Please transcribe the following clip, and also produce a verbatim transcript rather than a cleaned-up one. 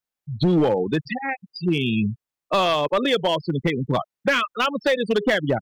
duo, the tag team of Aaliyah Boston and Caitlin Clark. Now, I'm going to say this with a caveat.